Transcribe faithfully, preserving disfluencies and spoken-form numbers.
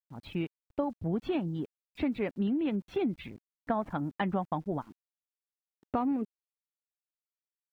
小区都不建议，甚至明令禁止高层安装防护网。保姆